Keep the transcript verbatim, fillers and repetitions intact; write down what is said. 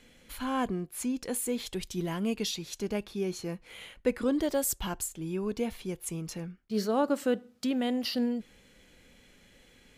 Faden zieht es sich durch die lange Geschichte der Kirche, begründet es Papst Leo der vierzehnte. Die Sorge für die Menschen,